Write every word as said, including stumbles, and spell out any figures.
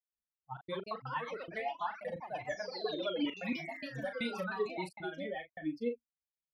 పార్టీలో నాయకుడు అంటే పార్టీ జగన్ విలువలు ఎన్ని జగన్ చిన్నది తీసుకున్నారని వ్యాఖ్యానించి